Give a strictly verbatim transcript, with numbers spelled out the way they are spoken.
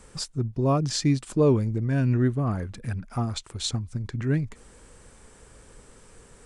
As the blood ceased flowing, the man revived and asked for something to drink.